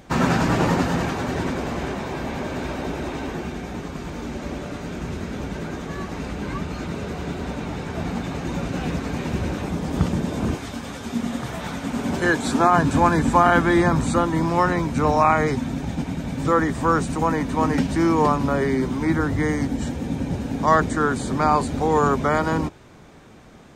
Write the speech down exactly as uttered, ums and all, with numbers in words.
It's nine twenty-five a m Sunday morning, July thirty-first, twenty twenty-two on the meter gauge Archer Smouse Pour Bannon.